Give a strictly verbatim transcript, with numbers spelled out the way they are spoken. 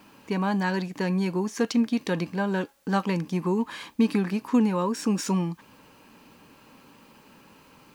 Tiama nagari ta ngego sotim ki todik la laklen ki go mikul ki khurne wa sung sung